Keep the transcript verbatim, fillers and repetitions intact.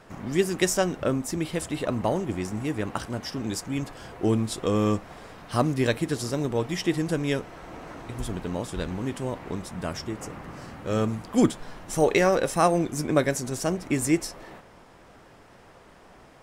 Wir sind gestern ähm, ziemlich heftig am Bauen gewesen hier. Wir haben achteinhalb Stunden gestreamt und äh, haben die Rakete zusammengebaut. Die steht hinter mir. Ich muss ja mit der Maus wieder im Monitor und da steht sie. Ähm, gut, V R-Erfahrungen sind immer ganz interessant. Ihr seht